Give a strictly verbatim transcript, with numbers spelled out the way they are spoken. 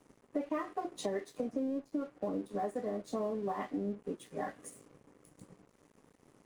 The Catholic Church continued to appoint residential Latin patriarchs.